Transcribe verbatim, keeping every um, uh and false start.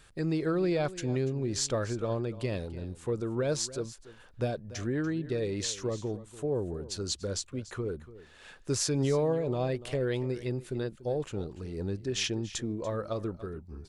In the early afternoon we started on again, and for the rest of that dreary day struggled forwards as best we could, the Signor and I carrying the Infinite alternately in addition to our other burdens.